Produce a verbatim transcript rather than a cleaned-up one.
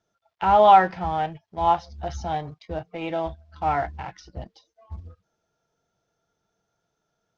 Alarcon lost a son to a fatal car accident.